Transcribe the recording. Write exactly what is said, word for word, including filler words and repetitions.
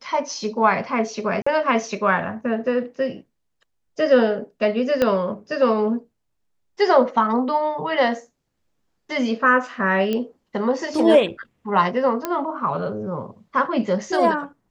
太奇怪，太奇怪，真的太奇怪了。这这这这种感觉，这种这种这种房东为了自己发财，什么事情都干对不出来，这种这种不好的这种，他会折寿的。对啊，